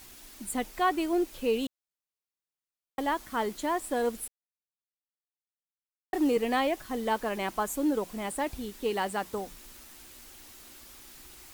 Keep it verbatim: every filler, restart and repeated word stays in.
झटका देऊन खेळी खालच्या सर्व्हर निर्णायक हल्ला करण्यापासून रोखण्यासाठी केला जातो.